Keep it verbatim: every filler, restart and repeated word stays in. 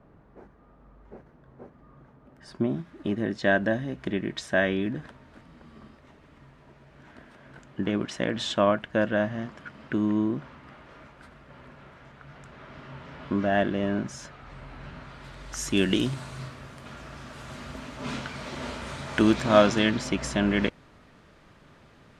इसमें इधर ज़्यादा है credit side, debit side short कर रहा है तो to balance C D two thousand six hundred